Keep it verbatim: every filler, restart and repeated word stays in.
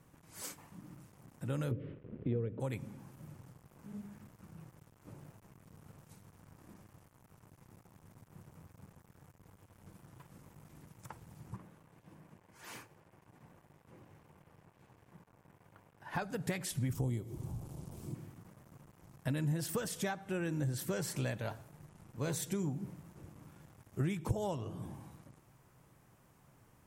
I don't know if you're recording. Have the text before you. And in his first chapter, in his first letter, verse two, recall